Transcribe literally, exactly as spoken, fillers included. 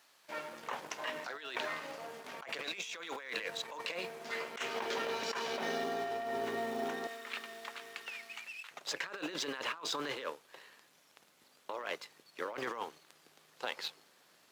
I really don't. I can at least show you where he lives, okay? Sakata lives in that house on the hill. All right, you're on your own. Thanks.